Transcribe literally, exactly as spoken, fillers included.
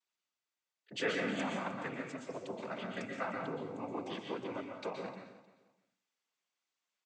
Geremiamo anche mezza fortuna inventando un nuovo tipo di mattone.